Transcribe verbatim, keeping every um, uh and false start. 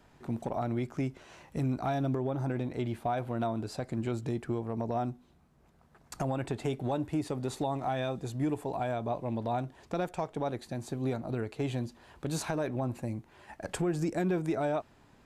Quran Weekly. In ayah number one hundred eighty-five, we're now in the second juz, day two of Ramadan. I wanted to take one piece of this long ayah, this beautiful ayah about Ramadan that I've talked about extensively on other occasions, but just highlight one thing. Towards the end of the ayah,